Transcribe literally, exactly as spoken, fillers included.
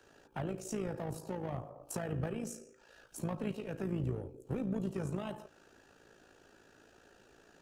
Алексея Толстого «Царь Борис», смотрите это видео. Вы будете знать